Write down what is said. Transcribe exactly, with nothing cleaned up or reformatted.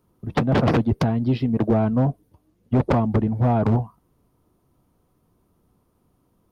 Burkina Faso gitangije imirwano yo kwambura intwaro